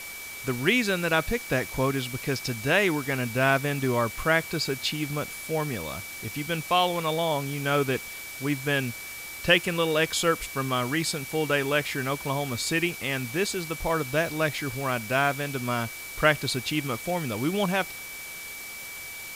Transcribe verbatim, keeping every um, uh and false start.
The reason that I picked that quote is because today we're going to dive into our practice achievement formula. If you've been following along, you know that we've been taking little excerpts from my recent full-day lecture in Oklahoma City, and this is the part of that lecture where I dive into my practice achievement formula. We won't have